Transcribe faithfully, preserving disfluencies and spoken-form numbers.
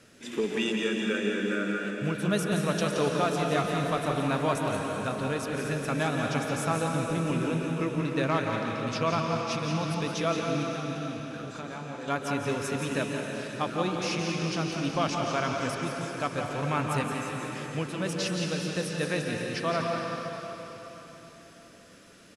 Mulțumesc pentru această ocazie de a fi în fața dumneavoastră. Datorez prezența mea în această sală, în primul rând, clubului de rugby din Timișoara și în mod special cu care am o relație deosebită. Apoi și lui Dușan Chilipaș, cu care am crescut ca performanțe. Mulțumesc și Universității de Vest din Timișoara,